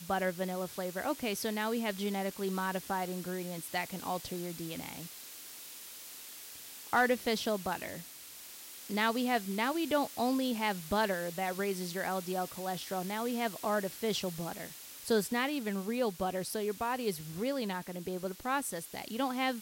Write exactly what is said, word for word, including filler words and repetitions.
butter vanilla flavor. Okay, so now we have genetically modified ingredients that can alter your D N A. Artificial butter. Now we have now we don't only have butter that raises your L D L cholesterol. Now we have artificial butter. So it's not even real butter. So your body is really not going to be able to process that. You don't have